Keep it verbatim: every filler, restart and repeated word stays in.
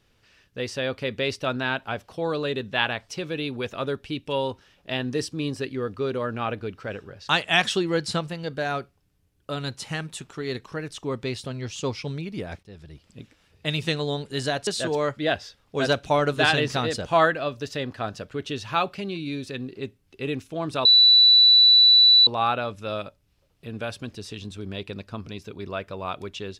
They say, okay, based on that, I've correlated that activity with other people, and this means that you're a good or not a good credit risk. I actually read something about an attempt to create a credit score based on your social media activity. It, Anything along, is that this That's, or? Yes. Or is that part of the same concept? That is part of the same concept, which is how can you use, and it, it informs a lot of the investment decisions we make in the companies that we like a lot, which is